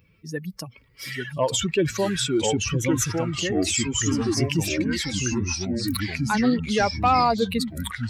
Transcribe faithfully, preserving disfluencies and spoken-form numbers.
les habitants. Les habitants. Alors, sous quelle forme se, Alors, se présente cette enquête? Ce sont des questions. Ah non, il n'y a pas de questions.